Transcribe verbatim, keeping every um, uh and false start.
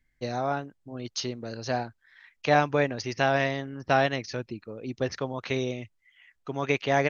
quedaban muy chimbas, o sea, quedan buenos, sí saben, saben exótico, y pues como que, como que queda